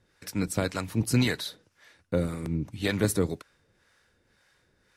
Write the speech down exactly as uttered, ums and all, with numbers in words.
eine Zeit lang funktioniert, ähm, hier in Westeuropa.